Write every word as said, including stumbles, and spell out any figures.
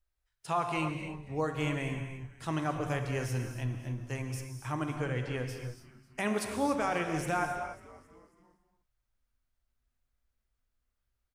talking, wargaming, coming up with ideas and, and, and things. How many good ideas. And what's cool about it is that